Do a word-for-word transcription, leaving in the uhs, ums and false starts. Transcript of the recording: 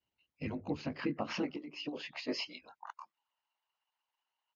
et l'ont consacré par cinq élections successives.